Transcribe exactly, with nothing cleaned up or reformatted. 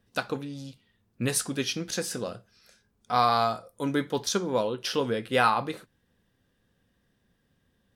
takový neskutečný přesile. A on by potřeboval člověk, já bych